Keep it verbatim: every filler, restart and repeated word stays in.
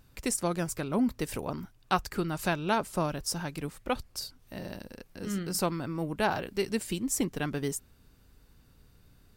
faktiskt var ganska långt ifrån att kunna fälla för ett så här grovt brott eh, mm. som mord är. Det, det finns inte den bevis.